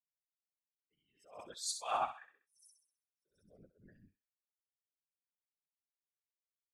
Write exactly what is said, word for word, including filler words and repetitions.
These are the spies, said one of the men.